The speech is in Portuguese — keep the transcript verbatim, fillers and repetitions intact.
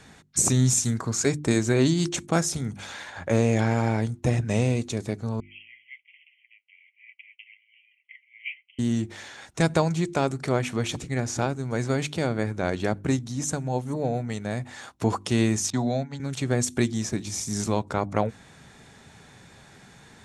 Sim, sim, com certeza. E, tipo assim, é, a internet, a tecnologia. Tem até um ditado que eu acho bastante engraçado, mas eu acho que é a verdade. A preguiça move o homem, né? Porque se o homem não tivesse preguiça de se deslocar para um